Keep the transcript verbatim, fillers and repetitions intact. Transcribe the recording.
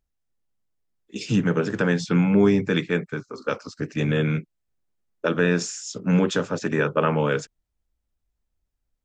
Y me parece que también son muy inteligentes los gatos que tienen tal vez mucha facilidad para moverse.